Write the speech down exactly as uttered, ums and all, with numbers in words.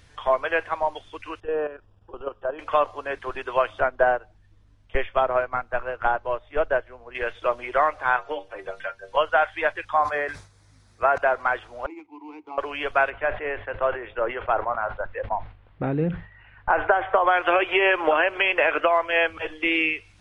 کامل تمام خطوط بزرگترین کارخونه تولید واکسن در کشورهای منطقه غرب آسیا در جمهوری اسلامی ایران تحقق پیدا کرده با ظرفیت کامل و در مجموعه گروه دارویی برکت ستاد اجرایی فرمان حضرت امام. بله. از دستاوردهای مهم این اقدام ملی